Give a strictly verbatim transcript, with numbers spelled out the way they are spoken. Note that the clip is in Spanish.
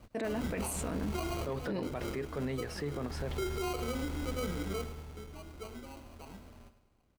a las personas. Me gusta compartir con ellas, sí, conocerlas.